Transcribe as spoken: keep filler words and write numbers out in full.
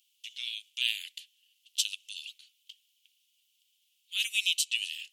to go back to the book. Why do we need to do that?